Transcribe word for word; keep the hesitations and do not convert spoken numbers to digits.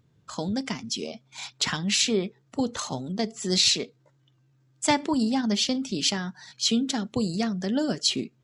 同的感觉，尝试不同的姿势，在不一样的身体上寻找不一样的乐趣，